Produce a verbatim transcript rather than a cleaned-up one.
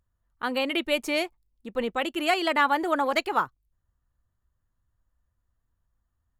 அங்க என்னடி பேச்சு? இப்ப நீ படிக்கிறியா இல்ல நான் வந்து உன்ன உதைக்கவா?